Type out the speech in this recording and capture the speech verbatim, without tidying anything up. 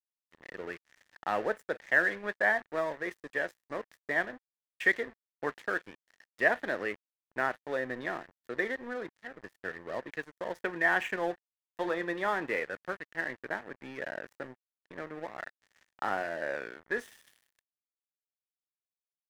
Italy. Uh, what's the pairing with that? Well, they suggest smoked salmon, chicken, or turkey. Definitely not filet mignon. So they didn't really pair this very well because it's also National Filet Mignon Day. The perfect pairing for that would be uh, some Pinot Noir. Uh, this